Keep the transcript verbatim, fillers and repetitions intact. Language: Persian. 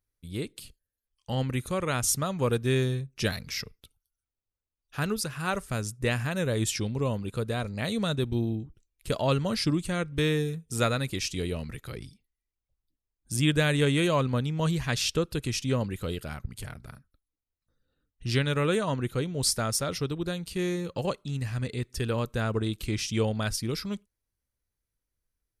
یک، آمریکا رسما وارد جنگ شد. هنوز حرف از دهن رئیس جمهور آمریکا در نیومده بود که آلمان شروع کرد به زدن کشتی‌های آمریکایی. زیردریایی‌های آلمانی ماهی هشتاد تا کشتی آمریکایی غرق می‌کردن. ژنرالای آمریکایی مستعصر شده بودن که آقا این همه اطلاعات درباره کشتی‌ها و مسیراشون رو